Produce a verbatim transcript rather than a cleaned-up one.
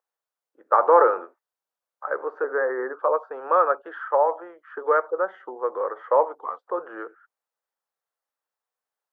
e tá adorando. Aí você ganha ele e fala assim, mano, aqui chove, chegou a época da chuva agora, chove quase todo dia.